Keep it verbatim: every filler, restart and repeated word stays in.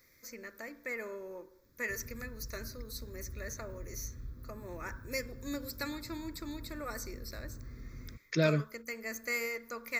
Sinatay, pero, pero es que me gustan su, su mezcla de sabores. Como me, me gusta mucho, mucho, mucho lo ácido, ¿sabes? Claro. Todo que tenga este toque